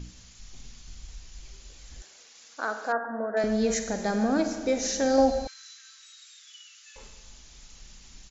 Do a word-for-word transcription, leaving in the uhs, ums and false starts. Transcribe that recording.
А как муравьишка домой спешил.